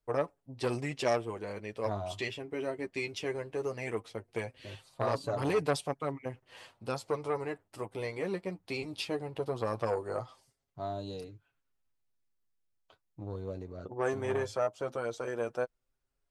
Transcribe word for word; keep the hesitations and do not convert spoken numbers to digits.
थोड़ा जल्दी चार्ज हो जाए, नहीं तो आप हाँ। स्टेशन पे जाके तीन छह घंटे तो नहीं रुक सकते हैं। थोड़ा फास्ट भले ही चार्जिंग। दस पंद्रह मिनट, दस पंद्रह मिनट रुक लेंगे, लेकिन तीन छह घंटे तो ज्यादा हो गया। हाँ यही, वही वाली बात। तो भाई मेरे हाँ। हिसाब से तो ऐसा ही रहता है।